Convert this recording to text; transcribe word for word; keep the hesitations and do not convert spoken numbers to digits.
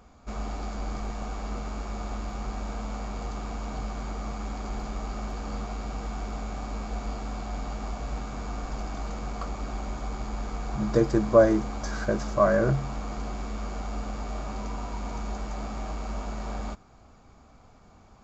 Detected by Headfire.